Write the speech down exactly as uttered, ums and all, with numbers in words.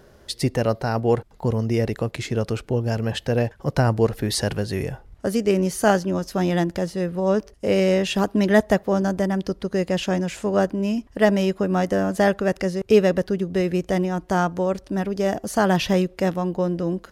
Citera tábor, Korondi Erika kisiratos polgármestere, a tábor főszervezője. Az idén is száznyolcvan jelentkező volt, és hát még lettek volna, de nem tudtuk őket sajnos fogadni. Reméljük, hogy majd az elkövetkező években tudjuk bővíteni a tábort, mert ugye a szálláshelyükkel van gondunk.